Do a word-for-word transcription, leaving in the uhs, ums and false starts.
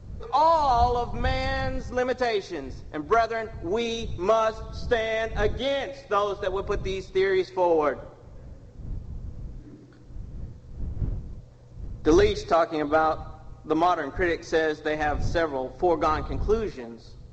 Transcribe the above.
All of man's limitations. And brethren, we must stand against those that would put these theories forward. DeLeach, talking about the modern critic, says they have several foregone conclusions